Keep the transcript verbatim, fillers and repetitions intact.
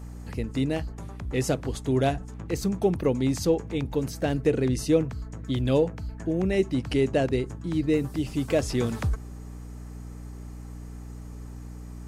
Argentina, esa postura es un compromiso en constante revisión y no una etiqueta de identificación.